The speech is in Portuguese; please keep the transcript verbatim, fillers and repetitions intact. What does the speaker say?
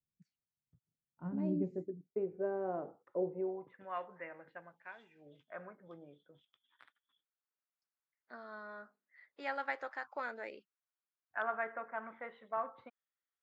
Amiga, Mas você precisa ouvir o último álbum dela, chama Caju. É muito bonito. Ah, e ela vai tocar quando aí? Ela vai tocar no Festival Tim.